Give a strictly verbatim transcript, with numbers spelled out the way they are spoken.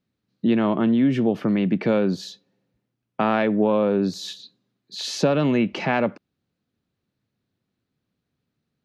you know, unusual for me because I was suddenly catapulted